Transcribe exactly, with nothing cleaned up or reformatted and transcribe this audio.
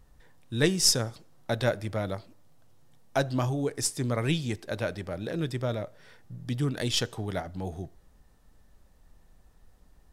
ليس أداء ديبالا قد ما هو استمرارية أداء ديبالا، لأنه ديبالا بدون أي شك هو لاعب موهوب.